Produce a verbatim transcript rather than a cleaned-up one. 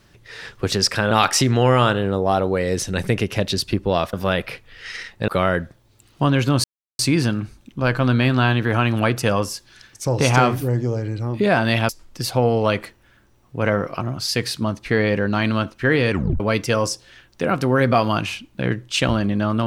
which is kind of oxymoron in a lot of ways. And I think it catches people off of like an guard. Well, and there's no season. Like on the mainland, if you're hunting whitetails, it's all they state have, regulated, huh? Yeah, and they have this whole like, whatever, I don't know, six month period or nine month period. Whitetails, they don't have to worry about much. They're chilling, you know, no